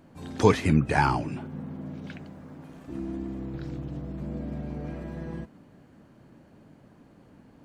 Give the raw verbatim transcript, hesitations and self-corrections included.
Put him down.